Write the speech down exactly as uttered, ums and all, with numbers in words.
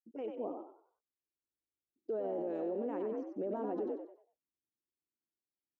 被迫。对对，我们俩因为没办法，就是